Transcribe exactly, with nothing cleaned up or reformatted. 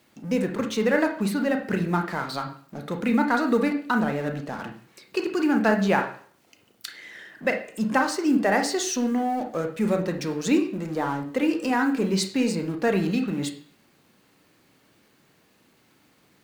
deve procedere all'acquisto della prima casa, la tua prima casa dove andrai ad abitare. Che tipo di vantaggi ha? Beh, i tassi di interesse sono eh, più vantaggiosi degli altri e anche le spese notarili, quindi le